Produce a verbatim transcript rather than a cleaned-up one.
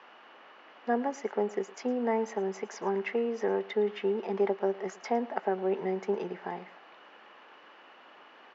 Number sequence is T nine seven six one three zero two G and date of birth is tenth of February nineteen eighty-five.